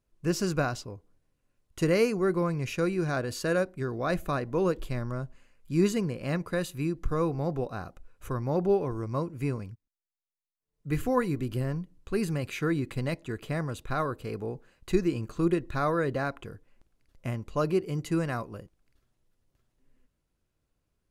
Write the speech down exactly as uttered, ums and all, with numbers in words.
This is Basil. Today we're going to show you how to set up your Wi-Fi bullet camera using the Amcrest View Pro mobile app for mobile or remote viewing. Before you begin, please make sure you connect your camera's power cable to the included power adapter and plug it into an outlet.